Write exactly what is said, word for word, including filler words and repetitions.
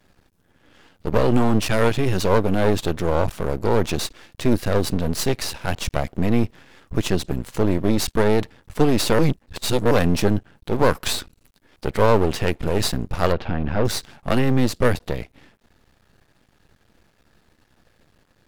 The well-known charity has organised a draw for a gorgeous two thousand six hatchback Mini, which has been fully resprayed, fully serviced, servo engine, the works. The draw will take place in Palatine House on Amy's birthday.